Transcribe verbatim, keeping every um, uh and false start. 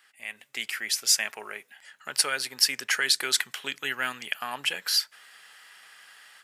and decrease the sample rate. Alright, so as you can see, the trace goes completely around the objects.